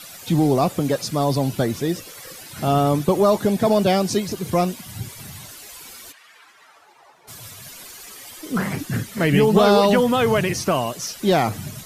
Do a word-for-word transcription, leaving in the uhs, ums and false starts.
you all up and get smiles on faces. Um, but welcome, come on down, seats at the front. Maybe. You'll know, well, you'll know when it starts. Yeah.